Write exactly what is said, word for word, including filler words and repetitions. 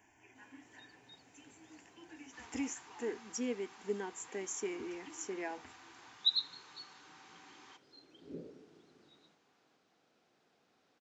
триста девять двенадцатая серия сериал